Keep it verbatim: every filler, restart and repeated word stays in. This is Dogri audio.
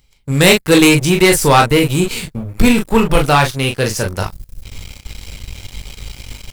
मैं कलेजी दे स्वादे गी बिल्कुल बर्दाश्त नेईं करी सकदा।